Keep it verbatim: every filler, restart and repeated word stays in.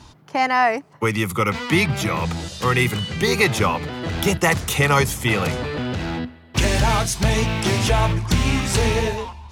Ken Oath. Whether you've got a big job or an even bigger job, get that Ken Oath feeling. Ken Oath's make your job easy.